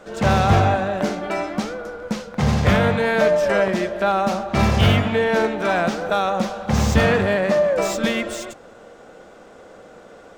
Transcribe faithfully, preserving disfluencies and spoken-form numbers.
Tide penetrate the evening that the city sleeps.